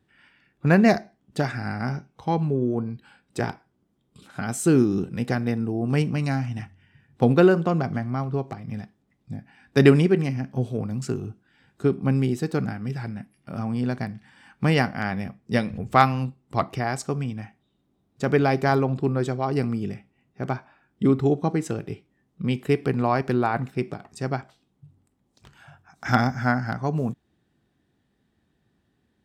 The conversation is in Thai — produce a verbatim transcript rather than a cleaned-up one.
เพราะฉะนั้นเนี่ยจะหาข้อมูลจะหาสื่อในการเรียนรู้ไม่ไม่ง่ายนะผมก็เริ่มต้นแบบแมงเม่าทั่วไปนี่แหละนะแต่เดี๋ยวนี้เป็นไงฮะโอ้โหหนังสือคือมันมีซะจนอ่านไม่ทันนะเอางี้แล้วกันไม่อยากอ่านเนี่ยอย่างฟังพอดแคสต์ก็มีนะจะเป็นรายการลงทุนโดยเฉพาะยังมีเลยใช่ปะ YouTube เข้าไปเสิร์ชดิมีคลิปเป็นร้อยเป็นล้านคลิปอะใช่ปะหาหาหาข้อมูล